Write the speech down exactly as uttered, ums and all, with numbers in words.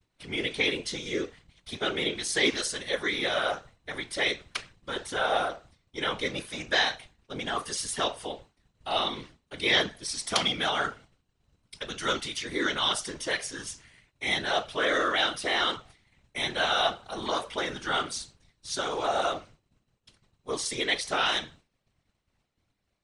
communicating to you. Keep on meaning to say this in every uh, every tape, but uh, you know, give me feedback. Let me know if this is helpful. Um, again, this is Tony Miller. I'm a drum teacher here in Austin, Texas, and a player around town. And uh, I love playing the drums. So uh, we'll see you next time.